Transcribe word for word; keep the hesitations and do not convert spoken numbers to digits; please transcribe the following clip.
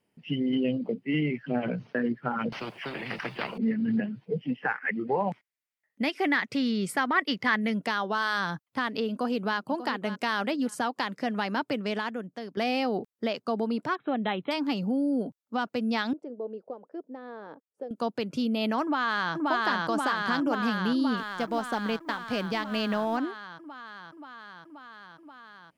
ทียังกว่าที่ค่าใช้ค่าชดเชยให้เขาเจ้าเนี่ยมันน่ะสิสาอยู่บ่ในขณะที่ชาวบ้านอีกท่านหนึ่งกล่าวว่าท่านเองก็เห็นว่าโครงการดังกล่าวได้หยุดเซาการเคลื่อนไหวมาเป็นเวลาดนเติบแล้วและก็บ่มีภาคส่วนใดแจ้งให้ฮู้ว่าเป็นหยังจึงบ่มีความคืบหน้าซึ่งก็เป็นที่แน่นอนว่าโครงการก่อสร้างทางด่วนแห่งนี้จะบ่สำเร็จตามแผนอย่างแน่นอน